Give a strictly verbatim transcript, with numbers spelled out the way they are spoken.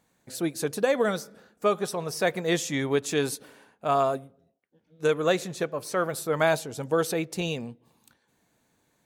next week. So today we're going to focus on the second issue, which is uh, the relationship of servants to their masters. In verse eighteen,